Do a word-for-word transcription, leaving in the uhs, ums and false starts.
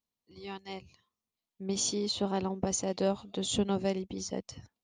Lionel Messi sera l'ambassadeur de ce nouvel épisode.